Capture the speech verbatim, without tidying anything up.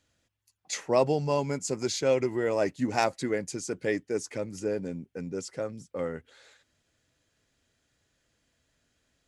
trouble moments of the show to where like you have to anticipate this comes in and and this comes, or